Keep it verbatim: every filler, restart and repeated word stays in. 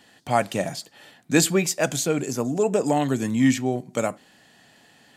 podcast. This week's episode is a little bit longer than usual, but I